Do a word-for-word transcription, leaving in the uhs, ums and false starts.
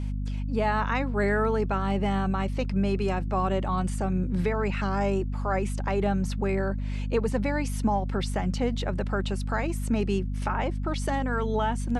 Yeah, I rarely buy them. I think maybe I've bought it on some very high-priced items where it was a very small percentage of the purchase price, maybe five percent or less in the